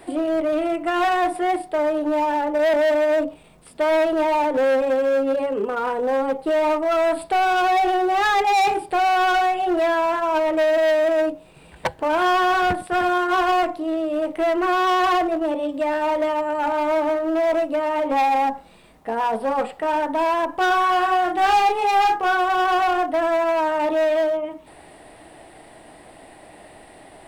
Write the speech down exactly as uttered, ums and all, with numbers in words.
ይርጋስ ስቶኛል ስቶኛል የማኖቼ ስቶኛል ስቶኛል ፓሳኪ ከማል መርጃላ መርጃላ казошка да падаре падаре